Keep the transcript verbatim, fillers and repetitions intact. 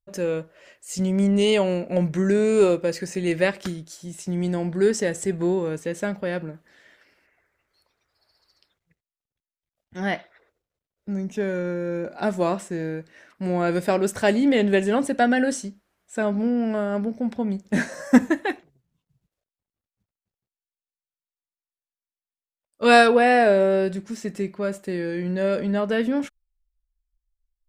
euh, s'illuminer en, en bleu, euh, parce que c'est les vers qui, qui s'illuminent en bleu, c'est assez beau, euh, c'est assez incroyable. Ouais. Donc, euh, à voir. C'est... Bon, elle veut faire l'Australie, mais la Nouvelle-Zélande, c'est pas mal aussi. C'est un bon, un bon compromis. Ouais, ouais, euh, du coup, c'était quoi? C'était euh, une heure, une heure d'avion, je